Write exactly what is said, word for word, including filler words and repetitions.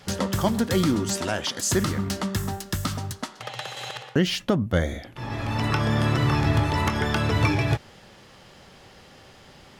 دوت كوم دوت إيه يو سلاش السريان. رش طبي